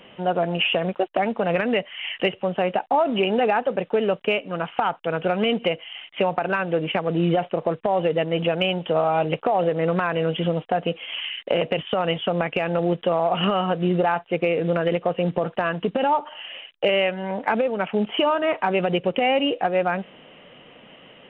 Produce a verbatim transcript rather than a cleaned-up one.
andato a Niscemi. Questa è anche una grande responsabilità. Oggi è indagato per quello che non ha fatto. Naturalmente stiamo parlando, diciamo, di disastro colposo e danneggiamento alle cose, meno male non ci sono stati eh, persone insomma che hanno avuto oh, disgrazie, che è una delle cose importanti, però ehm, aveva una funzione, aveva dei poteri, aveva anche